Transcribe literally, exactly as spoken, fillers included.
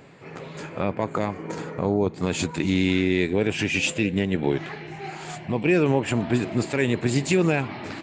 пока. Вот, значит, и говорят, что еще четыре дня не будет. Но при этом, в общем, настроение позитивное.